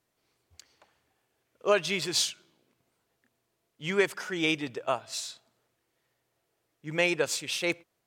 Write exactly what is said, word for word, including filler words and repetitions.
Lord Jesus, you have created us. You made us, you shaped